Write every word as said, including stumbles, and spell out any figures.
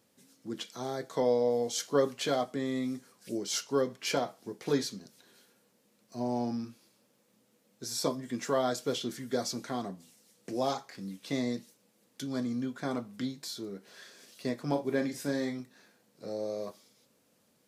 which I call scrub chopping or scrub chop replacement. Um, this is something you can try, especially if you've got some kind of block and you can't do any new kind of beats or can't come up with anything. Uh,